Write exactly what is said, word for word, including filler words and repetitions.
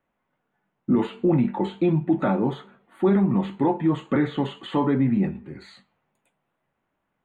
Los únicos imputados fueron los propios presos sobrevivientes.